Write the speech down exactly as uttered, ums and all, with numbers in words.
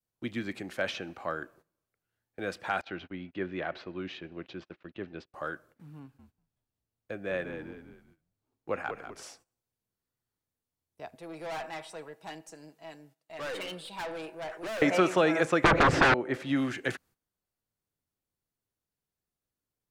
we do the confession part. And as pastors, we give the absolution, which is the forgiveness part. Mm-hmm. And then it, it, what happens? Yeah. Do we go out and actually repent and, and, and right. change how we? Right. we right. So it's like it's like okay, so if you if